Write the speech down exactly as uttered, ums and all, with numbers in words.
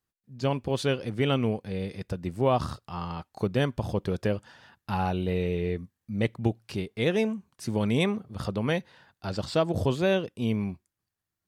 ג'ון פרושלר הביא לנו uh, את הדיווח הקודם פחות או יותר על uh, מקבוק אירים, צבעוניים וכדומה, אז עכשיו הוא חוזר עם